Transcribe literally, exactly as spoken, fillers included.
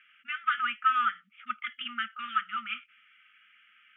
เรื่องมารวยก่อนชุดไอติมมาก่อนเนอะไหม